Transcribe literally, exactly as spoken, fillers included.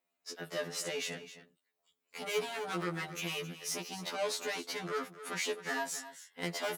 of devastation. Canadian lumbermen came, seeking tall, straight timber for shipmasts and tough